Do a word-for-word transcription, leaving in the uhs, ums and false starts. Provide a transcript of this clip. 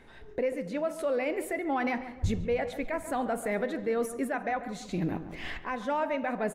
presidiu a solene cerimônia de beatificação da serva de Deus Isabel Cristina. A jovem Barbacena